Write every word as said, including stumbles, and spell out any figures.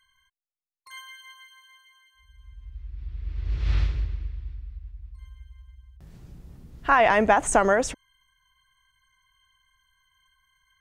Hi, I'm Beth Summers.